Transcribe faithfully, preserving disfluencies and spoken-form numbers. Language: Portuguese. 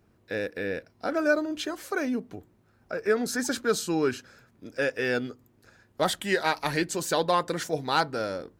é, é, a galera não tinha freio, pô. Eu não sei se as pessoas... É, é, eu acho que a, a rede social dá uma transformada